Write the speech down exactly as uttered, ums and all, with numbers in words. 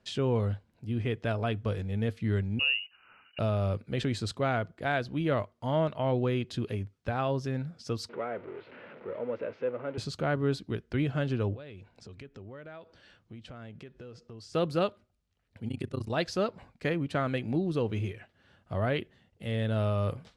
sure you hit that like button. And if you're new, uh, make sure you subscribe. Guys, we are on our way to a thousand subscribers. We're almost at seven hundred subscribers. We're three hundred away. So get the word out. We try and get those, those subs up. We need to get those likes up. Okay. We try and make moves over here. All right. And uh,